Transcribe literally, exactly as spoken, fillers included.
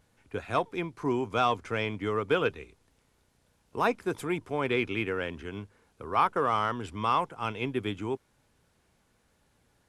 to help improve valve train durability. Like the three point eight liter engine, the rocker arms mount on individual